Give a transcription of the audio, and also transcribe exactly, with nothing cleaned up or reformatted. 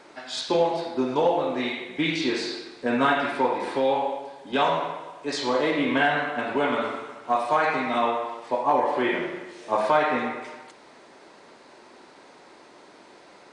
stormed the Normandy beaches in nineteen forty-four, young Israeli men and women are fighting now for our freedom, are fighting